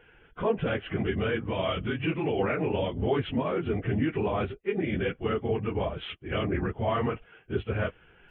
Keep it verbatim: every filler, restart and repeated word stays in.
Contacts can be made via digital or analog voice modes and can utilize any network or device. The only requirement is to have